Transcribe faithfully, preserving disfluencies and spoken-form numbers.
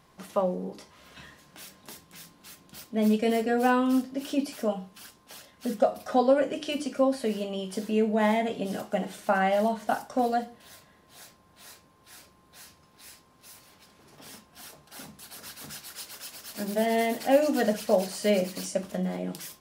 fold. Then you're going to go around the cuticle. We've got colour at the cuticle, so you need to be aware that you're not going to file off that colour. And then over the full surface of the nail.